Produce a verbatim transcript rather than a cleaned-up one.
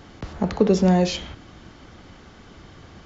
откуда знаешь